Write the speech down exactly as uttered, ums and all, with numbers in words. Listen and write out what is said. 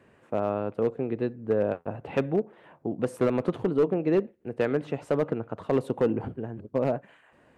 ف The Walking Dead آه، هتحبه. و- بس لما تدخل The Walking Dead ما تعملش حسابك انك هتخلصه كله لان هو